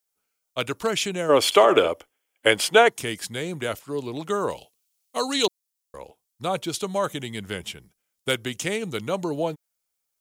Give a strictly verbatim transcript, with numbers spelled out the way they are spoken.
a Depression-era startup, and snack cakes named after a little girl. A real girl, not just a marketing invention, that became the number one